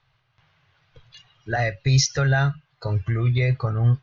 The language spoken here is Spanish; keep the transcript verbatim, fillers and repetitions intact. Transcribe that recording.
La epístola concluye con un